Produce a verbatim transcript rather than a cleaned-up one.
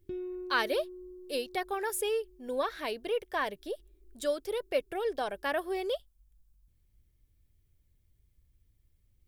ଆରେ, ଏଇଟା କ'ଣ ସେଇ ନୂଆ ହାଇବ୍ରିଡ୍ କାର୍ କି ଯୋଉଥିରେ ପେଟ୍ରୋଲ୍ ଦରକାର ହୁଏନି?